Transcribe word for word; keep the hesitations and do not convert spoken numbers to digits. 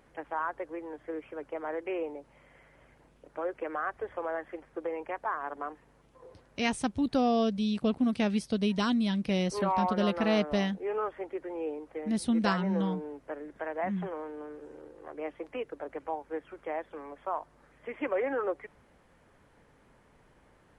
passate, quindi non si riusciva a chiamare bene. E poi ho chiamato, insomma, l'hanno sentito bene anche a Parma. E ha saputo di qualcuno che ha visto dei danni, anche soltanto no, delle no, crepe? No, io non ho sentito niente. Nessun Di danno? Non, per, per adesso mm. non, non abbiamo sentito, perché poco che è successo, non lo so. Sì, sì, ma io non ho più...